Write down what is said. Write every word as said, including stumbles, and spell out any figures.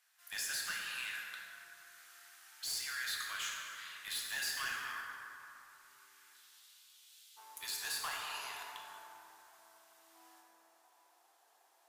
Is this my hand? Serious question. Is this my arm? Is this my hand?